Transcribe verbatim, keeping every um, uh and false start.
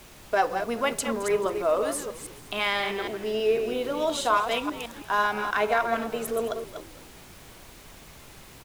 But we went to Marie Laveau's, and we, we did a little shopping. Um, I got one of these little